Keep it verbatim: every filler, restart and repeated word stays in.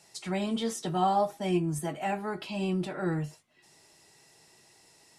strangest of all things that ever came to earth.